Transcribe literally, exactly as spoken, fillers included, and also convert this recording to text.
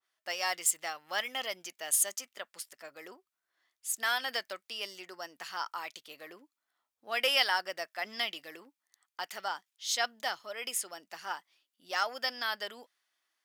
ತಯಾರಿಸಿದ ವರ್ಣರಂಜಿತ ಸಚಿತ್ರ ಪುಸ್ತಕಗಳು, ಸ್ನಾನದ ತೊಟ್ಟಿಯಲ್ಲಿಡುವಂತಹ ಆಟಿಕೆಗಳು, ಒಡೆಯಲಾಗದ ಕನ್ನಡಿಗಳು ಅಥವಾ ಶಬ್ದ ಹೊರಡಿಸುವಂತಹ ಯಾವುದನ್ನಾದರೂ